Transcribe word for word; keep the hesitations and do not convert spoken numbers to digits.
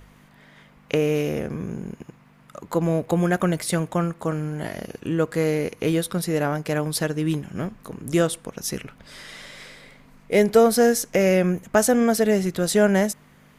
eh, como, como una conexión con, con eh, lo que ellos consideraban que era un ser divino, ¿no? Como Dios, por decirlo. Entonces eh, pasan una serie de situaciones